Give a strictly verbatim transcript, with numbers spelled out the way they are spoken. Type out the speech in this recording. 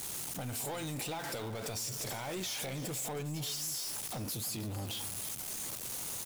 Meine Freundin klagt darüber, dass sie drei Schränke voll nichts anzuziehen hat.